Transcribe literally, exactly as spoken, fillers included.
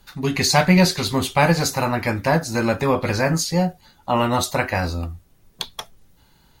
Vull que sàpigues que els meus pares estaran encantats de la teva presència a la nostra casa.